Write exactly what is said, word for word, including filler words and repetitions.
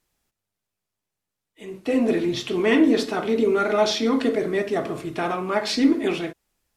Entendre l'instrument i establir-hi una relació que permeti aprofitar al màxim els recursos.